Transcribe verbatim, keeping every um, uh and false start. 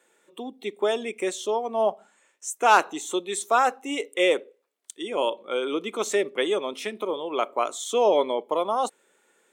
tutti quelli che sono stati soddisfatti, e io eh, lo dico sempre, io non c'entro nulla qua, sono pronostici